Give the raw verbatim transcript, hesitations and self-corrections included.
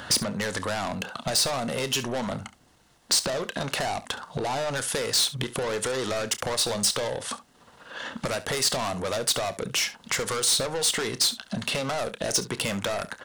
near the ground, I saw an aged woman, stout and capped, lie on her face before a very large porcelain stove. But I paced on without stoppage, traversed several streets, and came out as it became dark,